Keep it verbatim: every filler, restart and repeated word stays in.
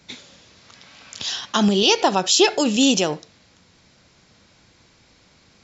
а мы лето вообще увидел